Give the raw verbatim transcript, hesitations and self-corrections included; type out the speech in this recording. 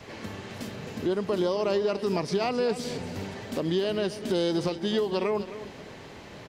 Viene un peleador ahí de artes marciales. También este, de Saltillo, Guerrero